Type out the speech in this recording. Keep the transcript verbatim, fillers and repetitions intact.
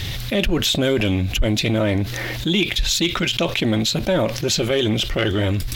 Edward Snowden, twenty-nine, leaked secret documents about the surveillance program,